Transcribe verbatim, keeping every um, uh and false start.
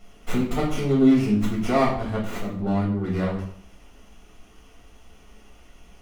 from touching illusions which are perhaps sublime reality.